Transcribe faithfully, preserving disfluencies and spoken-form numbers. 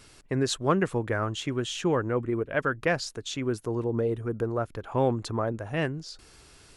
In this wonderful gown she was sure nobody would ever guess that she was the little maid who had been left at home to mind the hens.